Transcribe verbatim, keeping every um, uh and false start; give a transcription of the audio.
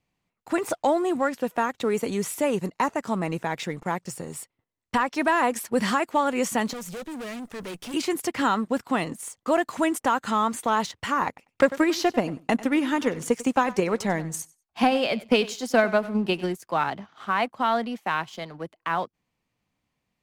Quince only works with factories that use safe and ethical manufacturing practices. Pack your bags with high-quality essentials you'll be wearing for vacations to come with Quince. Go to quince.com slash pack for free shipping and three sixty-five day returns. Hey, it's Paige DeSorbo from Giggly Squad. High-quality fashion without